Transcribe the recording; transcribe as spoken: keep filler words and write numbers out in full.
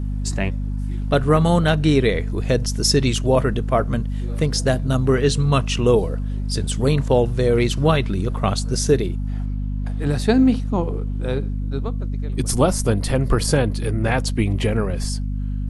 But Ramon Aguirre, who heads the city's water department, thinks that number is much lower, since rainfall varies widely across the city. It's less than ten percent, and that's being generous.